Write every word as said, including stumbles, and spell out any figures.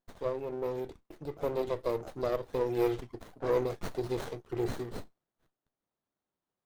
Were made independent and not affiliated with Roanoke physician producers.